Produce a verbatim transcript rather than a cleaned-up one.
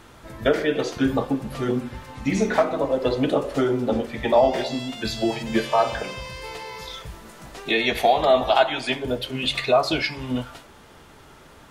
Wenn wir das Bild nach unten filmen, diese Kante noch etwas mit abfilmen, damit wir genau wissen, bis wohin wir fahren können. Ja, hier vorne am Radio sehen wir natürlich klassischen